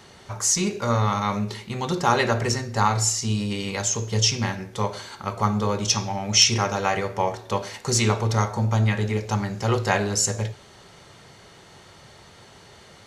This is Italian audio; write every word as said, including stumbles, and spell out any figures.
taxi, eh, in modo tale da presentarsi a suo piacimento eh, quando diciamo uscirà dall'aeroporto, così la potrà accompagnare direttamente all'hotel se per